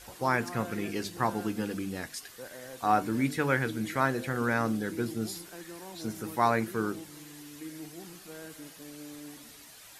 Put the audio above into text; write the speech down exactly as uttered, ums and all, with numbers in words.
appliance company is probably going to be next. Uh, the retailer has been trying to turn around their business since the filing for